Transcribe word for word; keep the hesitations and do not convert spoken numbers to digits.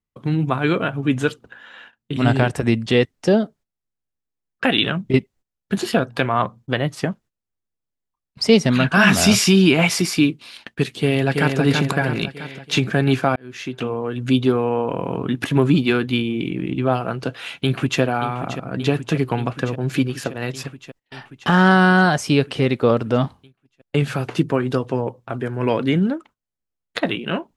Un mago, è un wizard. una E... carta di Jet. Carino. e- Penso sia a tema Venezia. Sì, sembra anche a Ah, sì, me. sì, eh, sì, sì, perché la carta dei cinque anni. Cinque anni fa è uscito il video, il primo video di, di Valorant, in cui c'era Jet che combatteva con Phoenix a Venezia. Ah, sì, ok, ricordo. E infatti poi dopo abbiamo Lodin, carino.